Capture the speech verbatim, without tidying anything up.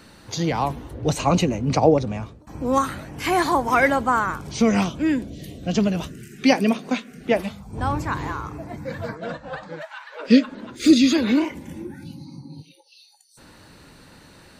只要我藏起来，你找我怎么样？哇，太好玩了吧？是不是啊？嗯。那这么的吧，闭眼睛吧，快闭眼睛。当啥呀？哎，腹肌帅哥。